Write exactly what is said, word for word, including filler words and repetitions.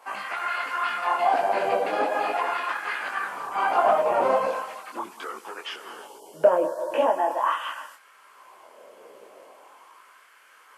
Winter Collection by Canada.